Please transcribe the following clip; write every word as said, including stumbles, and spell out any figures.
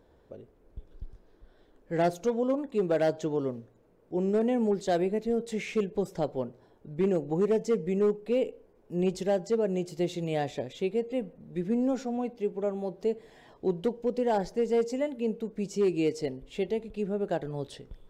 পারি। রাষ্ট্র বলুন কিংবা রাজ্য বলুন, উন্নয়নের মূল চাবিকাঠি হচ্ছে শিল্প স্থাপন, বিনিয়োগ, বহিরাজ্যের বিনিয়োগকে নিজ রাজ্যে বা নিজ দেশে নিয়ে আসা। সেক্ষেত্রে বিভিন্ন সময় ত্রিপুরার মধ্যে উদ্যোগপতিরা আসতে চাইছিলেন কিন্তু পিছিয়ে গিয়েছেন, সেটাকে কিভাবে কাটানো হচ্ছে?